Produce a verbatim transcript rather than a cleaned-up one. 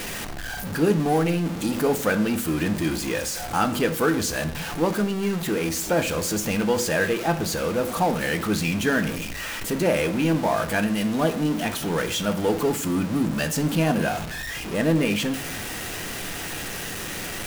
Good morning, eco-friendly food enthusiasts. I'm Kip Ferguson, welcoming you to a special Sustainable Saturday episode of Culinary Cuisine Journey. Today, we embark on an enlightening exploration of local food movements in Canada. In a nation